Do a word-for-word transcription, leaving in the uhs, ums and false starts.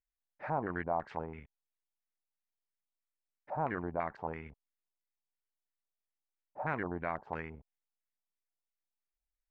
Heterodoxly. Heterodoxly. Heterodoxly.